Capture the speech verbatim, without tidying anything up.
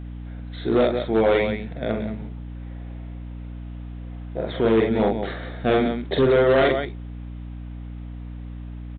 So that's why um, that's why they knocked. Um, to the right,